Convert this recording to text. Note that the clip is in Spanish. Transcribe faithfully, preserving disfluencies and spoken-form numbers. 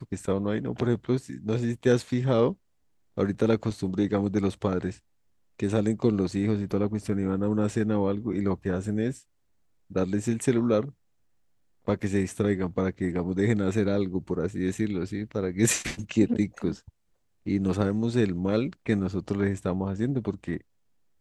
porque está uno ahí, ¿no? Por ejemplo, si- no sé si te has fijado, ahorita la costumbre, digamos, de los padres que salen con los hijos y toda la cuestión y van a una cena o algo y lo que hacen es darles el celular para que se distraigan, para que, digamos, dejen hacer algo, por así decirlo, ¿sí? Para que estén quieticos. Y no sabemos el mal que nosotros les estamos haciendo, porque